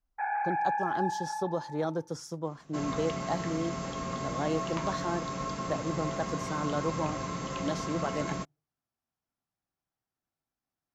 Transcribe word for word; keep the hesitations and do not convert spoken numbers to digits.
كنت أطلع أمشي الصبح رياضة الصبح من بيت أهلي لغاية البحر، تقريباً تاخد ساعة إلا ربع مشي، وبعدين